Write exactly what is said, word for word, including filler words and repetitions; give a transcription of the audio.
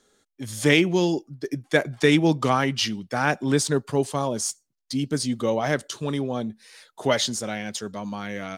they will th- that they will guide you. That listener profile is deep as you go. I have twenty-one questions that I answer about my uh,